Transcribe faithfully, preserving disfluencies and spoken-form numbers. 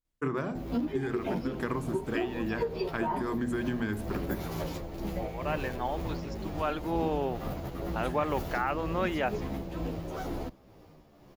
¿verdad? Y de repente el carro se estrella y ya, ahí quedó mi sueño y me desperté. Órale, no, pues estuvo algo, algo alocado, ¿no? Y así